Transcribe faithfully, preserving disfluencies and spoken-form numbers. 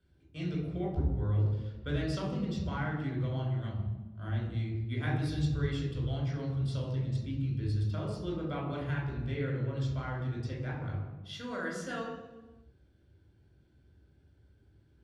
in the corporate world, but then something inspired you to go on your own, all right? You, you had this inspiration to launch your own consulting and speaking business. Tell us a little bit about what happened there and what inspired you to take that route. Sure. So